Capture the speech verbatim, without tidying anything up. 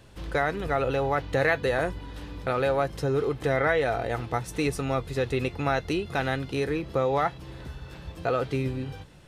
kan kalau lewat darat ya. Kalau lewat jalur udara ya yang pasti semua bisa dinikmati, kanan kiri bawah. Kalau di